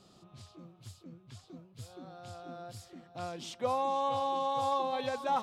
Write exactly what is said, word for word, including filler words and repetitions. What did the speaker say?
اشکای